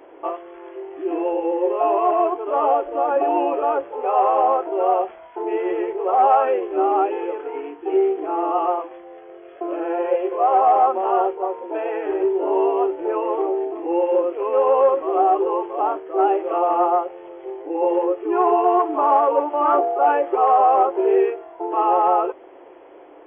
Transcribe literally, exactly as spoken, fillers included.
Would you, Malu,